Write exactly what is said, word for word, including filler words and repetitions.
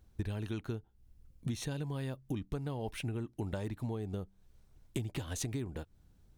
എതിരാളികൾക്ക് വിശാലമായ ഉൽപ്പന്ന ഓപ്ഷനുകൾ ഉണ്ടായിരിക്കുമോ എന്ന് എനിക്ക് ആശങ്കയുണ്ട്.